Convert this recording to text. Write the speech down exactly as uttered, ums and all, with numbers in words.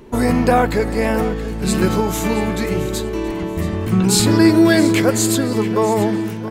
In dark again, there's little food to eat. The chilling wind cuts to the bone.